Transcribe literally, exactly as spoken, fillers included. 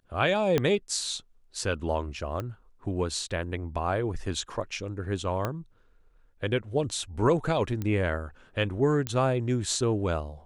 "Aye, aye, mates," said Long John, who was standing by with his crutch under his arm, and at once broke out in the air, and words I knew so well.